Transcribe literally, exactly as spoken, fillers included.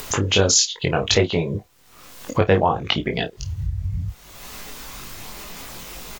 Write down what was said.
from just, you know, taking what they want and keeping it.